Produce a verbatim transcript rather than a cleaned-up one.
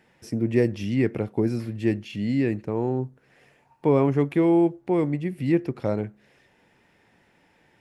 assim, do dia a dia, pra coisas do dia a dia. Então, pô, é um jogo que eu, pô, eu me divirto, cara.